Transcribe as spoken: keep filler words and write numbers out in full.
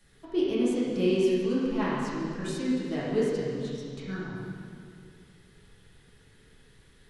Happy innocent days flew past in the pursuit of that wisdom which is eternal.